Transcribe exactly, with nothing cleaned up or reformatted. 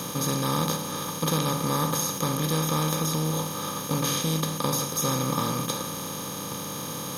Im Senat unterlag Marx beim Wiederwahlversuch und schied aus seinem Amt.